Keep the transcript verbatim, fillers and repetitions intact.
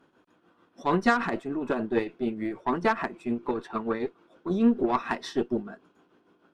皇家海军陆战队并与皇家海军构成为英国海事部门。